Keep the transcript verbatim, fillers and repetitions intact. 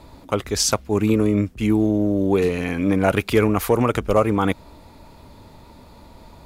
qualche saporino in più e nell'arricchire una formula che però rimane